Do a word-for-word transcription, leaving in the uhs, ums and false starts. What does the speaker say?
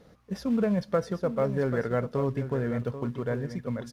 Es un gran espacio capaz de albergar todo tipo de eventos culturales y comerciales.